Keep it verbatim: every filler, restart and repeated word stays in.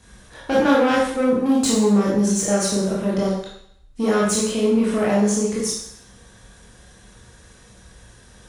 "But my wife won't need to remind Missus Ellsworth of her debt," the answer came before Annesley could speak.